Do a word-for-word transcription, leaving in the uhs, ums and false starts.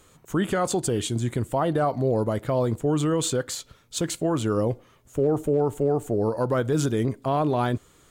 Free consultations. You can find out more by calling four oh six, six four zero, four four four four or by visiting online